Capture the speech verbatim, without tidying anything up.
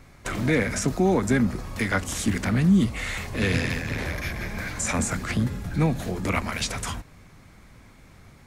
でそこを全部描き切るために、えー、さんさく品のこうドラマにしたと。